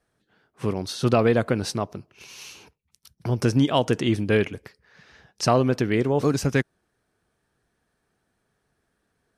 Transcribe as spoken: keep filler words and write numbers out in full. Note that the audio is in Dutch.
voor ons, zodat wij dat kunnen snappen. Want het is niet altijd even duidelijk. Hetzelfde met de weerwolf. Oh, dus dat hij...